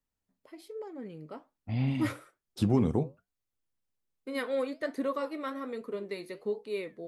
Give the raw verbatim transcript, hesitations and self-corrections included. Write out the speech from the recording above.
팔십만 원인가? 에이, 기본으로? 그냥 어 일단 들어가기만 하면 그런데 이제 거기에 뭐